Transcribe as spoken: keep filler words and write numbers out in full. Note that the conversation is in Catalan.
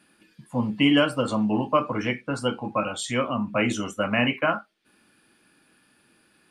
Fontilles desenvolupa projectes de cooperació amb països d'Amèrica